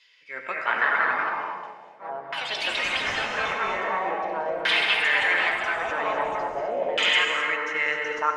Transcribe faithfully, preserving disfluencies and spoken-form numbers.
Your book on it.